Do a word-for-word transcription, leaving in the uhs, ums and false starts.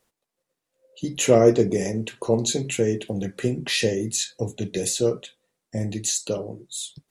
He tried again to concentrate on the pink shades of the desert and its stones.